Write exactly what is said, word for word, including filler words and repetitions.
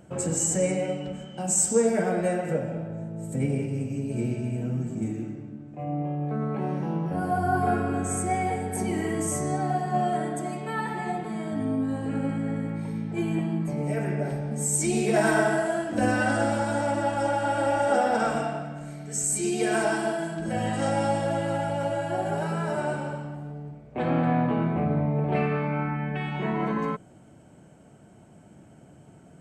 To say, I swear I'll never fail you. Oh, I said to the sun, take my hand and run into everybody. The sea of love, the sea of love.